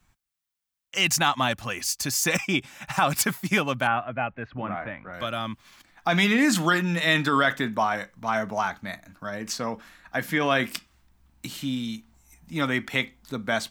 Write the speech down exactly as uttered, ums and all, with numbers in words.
it's not my place to say how to feel about about this one right, thing. Right. But um, I mean, it is written and directed by by a black man, right? So I feel like he, you know, they picked the best